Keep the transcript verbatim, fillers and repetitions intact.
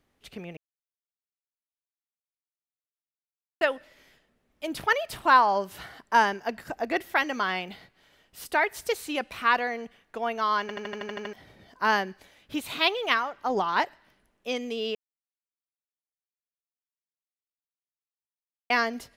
community. So in twenty twelve, um, a, a good friend of mine starts to see a pattern going on. Um, he's hanging out a lot in the, and